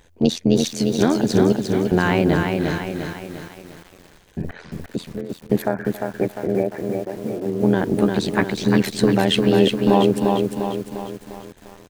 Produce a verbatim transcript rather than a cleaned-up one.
Nicht, nicht, nicht, ne? also, also, nein, nein, nein, nein, nein. Ich will nicht einfach jetzt in den nächsten Monaten wirklich aktiv zum Beispiel morgens, morgens, morgens, morgens,